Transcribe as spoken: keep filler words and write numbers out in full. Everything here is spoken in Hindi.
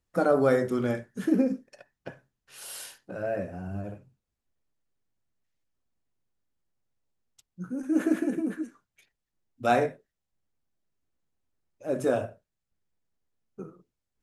करा हुआ है तूने। अरे यार। भाई। अच्छा।